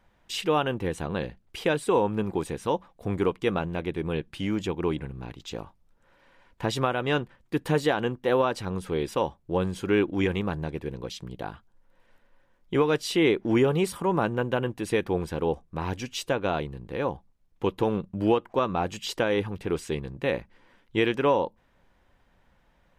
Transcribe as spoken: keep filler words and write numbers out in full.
싫어하는 대상을 피할 수 없는 곳에서 공교롭게 만나게 됨을 비유적으로 이루는 말이죠. 다시 말하면 뜻하지 않은 때와 장소에서 원수를 우연히 만나게 되는 것입니다. 이와 같이 우연히 서로 만난다는 뜻의 동사로 마주치다가 있는데요. 보통 무엇과 마주치다의 형태로 쓰이는데, 예를 들어